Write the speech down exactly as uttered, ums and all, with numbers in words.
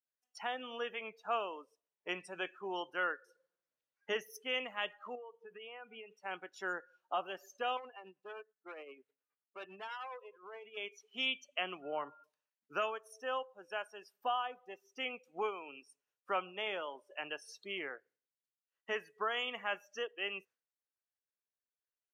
ten living toes into the cool dirt. His skin had cooled to the ambient temperature of the stone and dirt grave, but now it radiates heat and warmth, though it still possesses five distinct wounds from nails and a spear. His brain has been